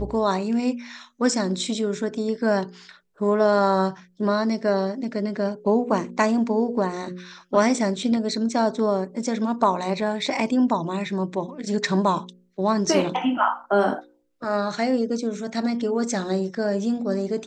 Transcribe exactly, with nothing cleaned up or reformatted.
不过啊，因为我想去，就是说第一个，除了什么那个那个那个博物馆，大英博物馆，我还想去那个什么叫做那叫什么堡来着？是爱丁堡吗？还是什么堡？一个城堡，我忘记对，了。爱丁堡，呃，嗯，还有一个就是说，他们给我讲了一个英国的一个。